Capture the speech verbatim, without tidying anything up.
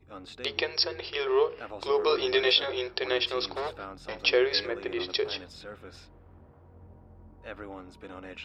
Dickinson Hill Road, Global International International School, and Charis Methodist Church. Everyone's been on edge